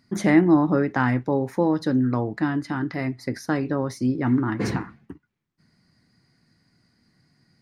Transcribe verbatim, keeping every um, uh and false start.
請我去大埔科進路間餐廳食西多士飲奶茶